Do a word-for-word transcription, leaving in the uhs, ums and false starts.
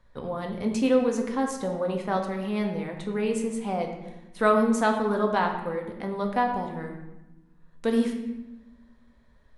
one, and Tito was accustomed, when he felt her hand there, to raise his head, throw himself a little backward, and look up at her. But he